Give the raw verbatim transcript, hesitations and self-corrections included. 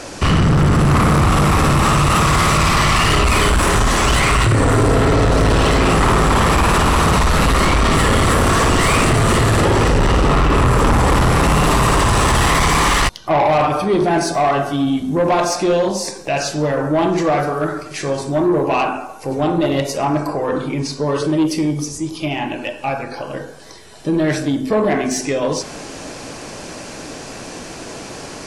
Uh, the three events are the robot skills. That's where one driver controls one robot for one minute on the court. He can score as many tubes as he can of either color. Then there's the programming skills.